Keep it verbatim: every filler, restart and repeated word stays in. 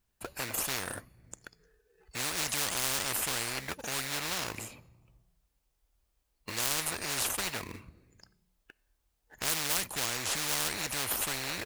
and fear. You either are afraid or you love. Love is freedom. And likewise, you are either free